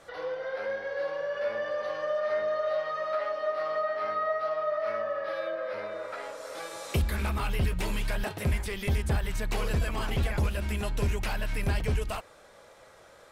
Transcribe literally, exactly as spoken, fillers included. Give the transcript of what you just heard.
നാളില് ഭൂമി കല്ലത്തിന് ചെല്ലില് ചാലിച്ച കോലത്തെ മാനിക്കാൻ കൊലത്തിനൊത്തൊരു കാലത്തിനായൊരു